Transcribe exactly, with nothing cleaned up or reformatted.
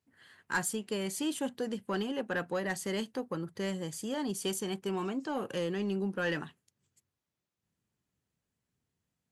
Así que sí, yo estoy disponible para poder hacer esto cuando ustedes decidan, y si es en este momento, eh, no hay ningún problema.